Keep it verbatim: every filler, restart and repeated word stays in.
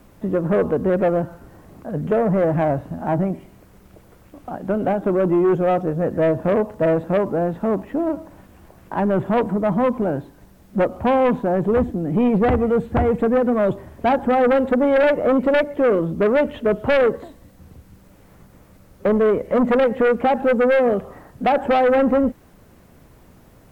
piece of hope that dear brother uh, Joe here has. I think, I don't, that's the word you use a lot, isn't it? There's hope, there's hope, there's hope, sure. And there's hope for the hopeless. But Paul says, listen, he's able to save to the uttermost. That's why I went to the intellectuals, the rich, the poets, in the intellectual capital of the world. That's why I went in